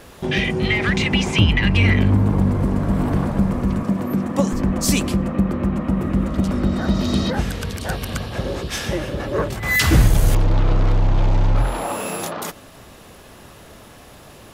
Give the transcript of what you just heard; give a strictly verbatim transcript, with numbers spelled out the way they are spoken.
Never to be seen again. Bullet, seek!